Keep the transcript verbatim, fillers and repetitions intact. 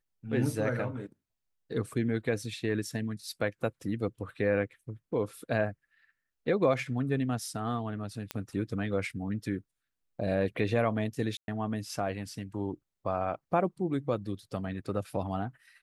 Pois Muito é, legal cara. mesmo. Eu fui meio que assistir ele sem muita expectativa, porque era que, pô, é, eu gosto muito de animação, animação infantil também gosto muito, é, porque geralmente eles têm uma mensagem assim pro, pa- para o público adulto também, de toda forma, né?